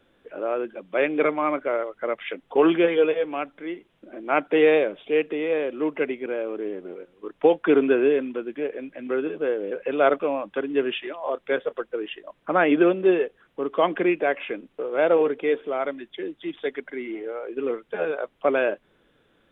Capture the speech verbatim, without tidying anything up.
அதாவது பயங்கரமான கரப்ஷன், கொள்கைகளே மாற்றி நாட்டையே ஸ்டேட்டையே லூட் அடிக்கிற ஒரு ஒரு போக்கு இருந்தது என்பதுக்கு என்பது எல்லாருக்கும் தெரிஞ்ச விஷயம், அவர் பேசப்பட்ட விஷயம். ஆனா இது வந்து ஒரு கான்கிரீட் ஆக்ஷன் வேற ஒரு கேஸ்ல ஆரம்பிச்சு சீஃப் செக்ரட்டரி இதுல இருக்க பல